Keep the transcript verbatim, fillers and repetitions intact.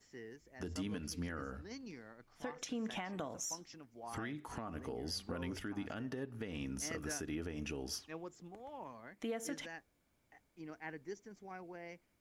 The Demon's Mirror. Thirteen Candles. Three chronicles running through the undead veins and, of the uh, City of Angels. And what's more, the esoteric, that, you know, at a distance one way,